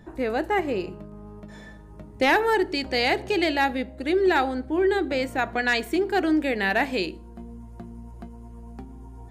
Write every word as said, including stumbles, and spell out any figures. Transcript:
ठेवत आहे। त्यावरती तयार केलेला व्हिप क्रीम लावून पूर्ण बेस आपण आयसिंग करून घेणार आहे।